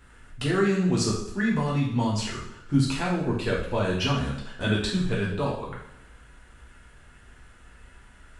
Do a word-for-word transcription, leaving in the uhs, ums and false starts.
Geryon was a three-bodied monster whose cattle were kept by a giant and a two-headed dog.